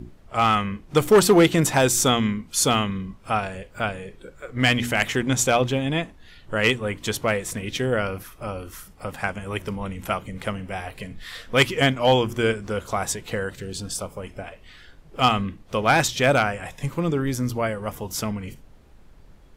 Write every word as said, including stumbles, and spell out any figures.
Um, The Force Awakens has some some uh, uh, manufactured nostalgia in it, right? Like just by its nature of of of having like the Millennium Falcon coming back and like and all of the the classic characters and stuff like that. Um, The Last Jedi, I think one of the reasons why it ruffled so many